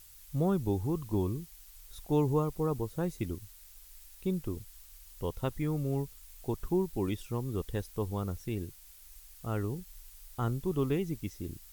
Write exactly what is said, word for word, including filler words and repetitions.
মই বহুত goal score হোৱাৰ পৰা বচাইছিলোঁ কিন্তু তথাপিও মোৰ কঠোৰ পৰিশ্ৰম যথেষ্ট হোৱা নাছিল আৰু আনটো দলেই জিকিছিল।